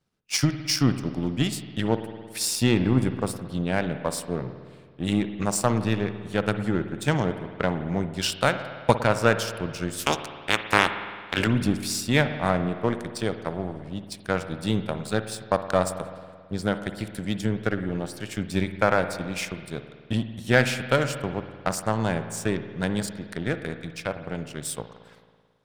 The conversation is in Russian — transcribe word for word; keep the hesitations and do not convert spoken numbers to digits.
Чуть-чуть углубись, и вот все люди просто гениальны по-своему. И на самом деле я добью эту тему, это вот прям мой гештальт, показать, что JSON — это люди все, а не только те, кого вы видите каждый день, там, в записи подкастов, не знаю, в каких-то видеоинтервью, на встречу в директорате или еще где-то. И я считаю, что вот основная цель на несколько лет — это эйч ар-бренд JSON.